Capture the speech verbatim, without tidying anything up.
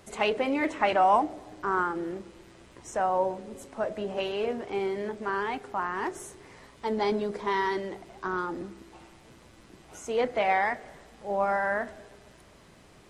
Type in your title. Um, so let's put behave in my class, and then you can um, see it there, or